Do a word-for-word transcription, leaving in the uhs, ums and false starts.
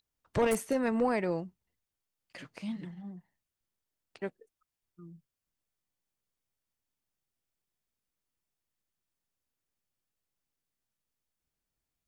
Por este me muero. Creo que no. Creo que no.